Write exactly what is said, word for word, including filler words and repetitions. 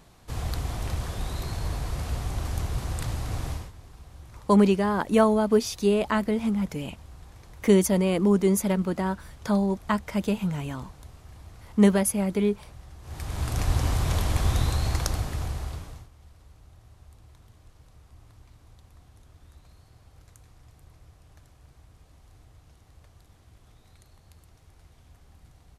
오므리가 여호와 보시기에 악을 행하되 그 전에 모든 사람보다 더욱 악하게 행하여 느밧의 아들